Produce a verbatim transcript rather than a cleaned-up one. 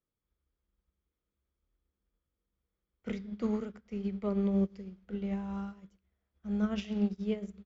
Придурок ты ебанутый, блядь. Она же не ест.